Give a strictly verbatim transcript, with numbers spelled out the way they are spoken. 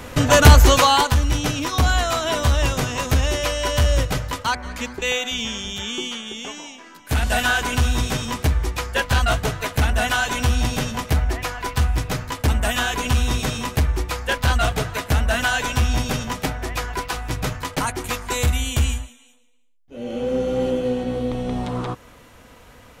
तेरा स्वाद नहीं ओए ओए ओए ओए अख तेरी खांदा नागनी जट्टां दा पुत्त खांदा नागनी खांदा नागनी जट्टां दा पुत्त खांदा नागनी अख तेरी